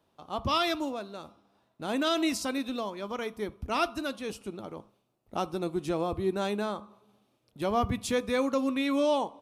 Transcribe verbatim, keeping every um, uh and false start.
అపాయము వల్ల నాయనా నీ సన్నిధిలో ఎవరైతే ప్రార్థన చేస్తున్నారో ప్రార్థనకు జవాబు నాయనా, జవాబిచ్చే దేవుడవు నీవు.